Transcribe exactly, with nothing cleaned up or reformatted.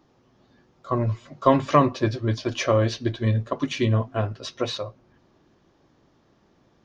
Conf- confronted with a choice between cappuccino and espresso.